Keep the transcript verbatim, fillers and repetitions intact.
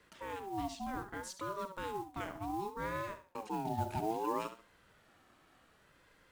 National Studio Bank Camera.